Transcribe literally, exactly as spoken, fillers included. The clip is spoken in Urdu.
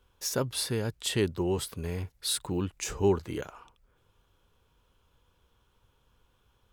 سب سے اچھے دوست نے اسکول چھوڑ دیا۔